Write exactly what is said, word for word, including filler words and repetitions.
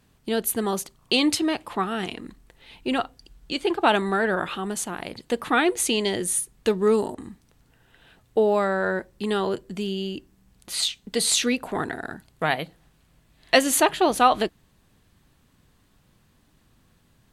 You know, it's the most intimate crime. You know, you think about a murder or homicide, the crime scene is the room or, you know, the the street corner. Right. As a sexual assault victim,